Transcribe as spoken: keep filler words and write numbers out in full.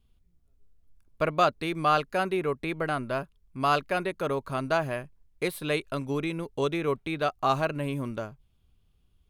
ਪ੍ਰਭਾਤੀ ਮਾਲਕਾਂ ਦੀ ਰੋਟੀ ਬਣਾਂਦਾ, ਮਾਲਕਾਂ ਦੇ ਘਰੋਂ ਖਾਂਦਾ ਹੈ, ਇਸ ਲਈ ਅੰਗੂਰੀ ਨੂੰ ਉਹਦੀ ਰੋਟੀ ਦਾ ਆਹਰ ਨਹੀਂ ਹੁੰਦਾ.